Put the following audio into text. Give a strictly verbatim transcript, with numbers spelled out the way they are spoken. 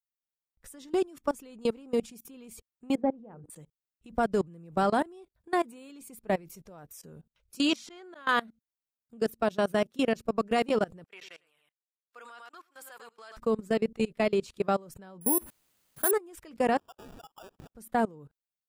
К сожалению, в последнее время участились медальянцы и подобными балами надеялись исправить ситуацию. «Тишина!» Госпожа Закираш побагровела от напряжения. Промокнув носовым платком завитые колечки волос на лбу, она несколько раз по столу.